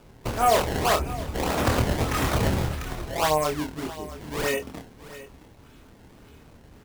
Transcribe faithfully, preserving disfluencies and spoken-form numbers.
No! Fuck! Oh, you piece of shit.